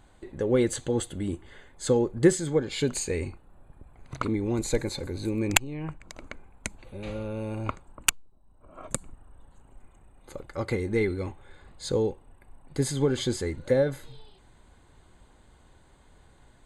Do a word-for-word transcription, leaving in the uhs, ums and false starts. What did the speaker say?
the way it's supposed to be. So this is what it should say. Give me one second so I can zoom in here. Uh, fuck. Okay, there we go. So this is what it should say. Dev